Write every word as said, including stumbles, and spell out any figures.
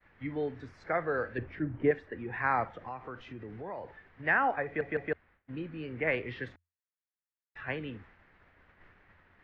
you will discover the true gifts that you have to offer to the world. Now I feel, feel, feel me being gay is just tiny